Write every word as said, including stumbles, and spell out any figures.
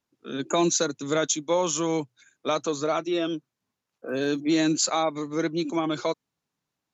koncert w Raciborzu, lato z radiem, więc a w Rybniku mamy hotel.